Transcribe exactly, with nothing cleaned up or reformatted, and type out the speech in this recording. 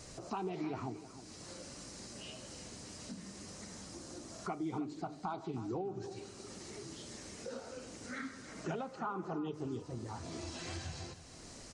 सत्ता में भी रहा हूं। कभी हम सत्ता के लोभ से गलत काम करने के लिए तैयार हैं।